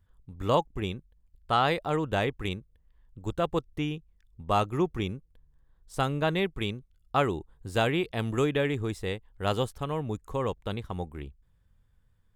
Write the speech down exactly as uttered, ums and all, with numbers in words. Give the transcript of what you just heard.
Block print, Tai আৰু ডাই print, gotapatti, বাগৰু print, Sanganer print, আৰু জাৰী এমব্ৰইডাৰী হৈছে ৰাজস্থানৰ মুখ্য ৰপ্তানি সামগ্ৰী।